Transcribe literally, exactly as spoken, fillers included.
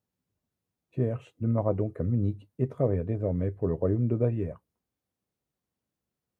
Thiersch demeura donc à Munich et travailla désormais pour le royaume de Bavière.